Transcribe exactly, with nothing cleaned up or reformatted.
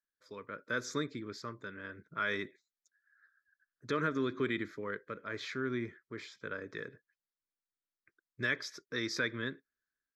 floor, but that Slinky was something, man. I don't have the liquidity for it, but I surely wish that I did. Next, a segment